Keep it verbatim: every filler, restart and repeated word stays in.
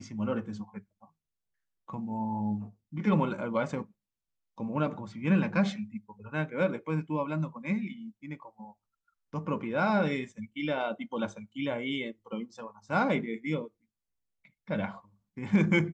olor este sujeto, ¿no? Como, viste como la- a veces, como una, como si viera en la calle el tipo, pero nada que ver. Después estuve hablando con él y tiene como dos propiedades, alquila, tipo las alquila ahí en provincia de Buenos Aires, digo, ¿qué carajo?